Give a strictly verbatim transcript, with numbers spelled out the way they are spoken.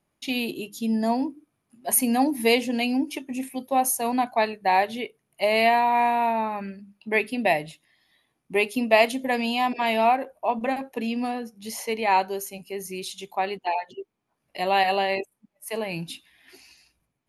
e que não, assim, não vejo nenhum tipo de flutuação na qualidade é a Breaking Bad. Breaking Bad, para mim, é a maior obra-prima de seriado assim, que existe, de qualidade. Ela, ela é excelente.